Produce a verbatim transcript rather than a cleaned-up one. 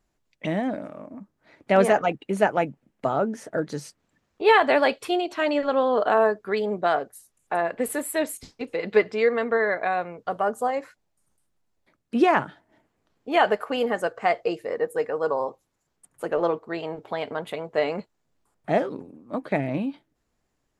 Oh. Now is that Yeah. like is that like bugs or just Yeah, they're like teeny tiny little uh green bugs. Uh this is so stupid, but do you remember um A Bug's Life? yeah. Yeah, the queen has a pet aphid. It's like a little it's like a little green plant munching thing. Oh, okay.